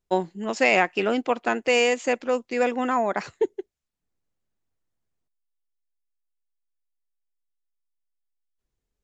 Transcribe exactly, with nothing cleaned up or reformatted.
no sé, aquí lo importante es ser productivo alguna hora.